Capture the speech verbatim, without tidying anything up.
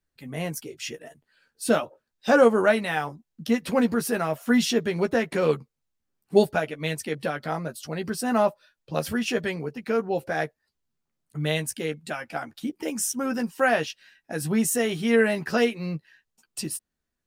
Manscaped shit in. So head over right now, get twenty percent off, free shipping with that code Wolfpack at manscaped dot com. That's twenty percent off plus free shipping with the code Wolfpack, manscaped dot com. Keep things smooth and fresh, as we say here in Clayton. To